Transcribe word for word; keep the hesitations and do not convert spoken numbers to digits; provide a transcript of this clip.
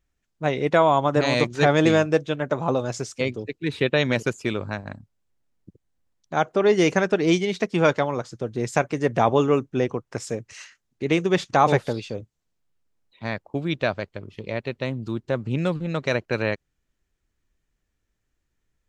ভাই এটাও আমাদের হ্যাঁ, মতো ফ্যামিলি এক্স্যাক্টলি। ম্যানদের জন্য একটা ভালো মেসেজ কিন্তু। এক্স্যাক্টলি সেটাই মেসেজ ছিল, হ্যাঁ। আর তোর এই যে এখানে তোর এই জিনিসটা কিভাবে কেমন লাগছে তোর, যে এসআর কে যে ডাবল রোল প্লে করতেছে, এটা কিন্তু বেশ টাফ ও, একটা বিষয়। হ্যাঁ, খুবই টাফ একটা বিষয়, এট এ টাইম দুইটা ভিন্ন ভিন্ন ক্যারেক্টারে